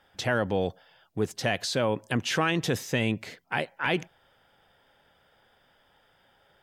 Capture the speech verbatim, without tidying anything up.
terrible with tech. So I'm trying to think, I, I